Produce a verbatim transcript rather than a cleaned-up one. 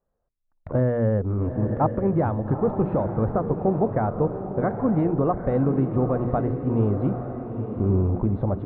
Eh, apprendiamo che questo sciopero è stato convocato raccogliendo l'appello dei giovani palestinesi, quindi insomma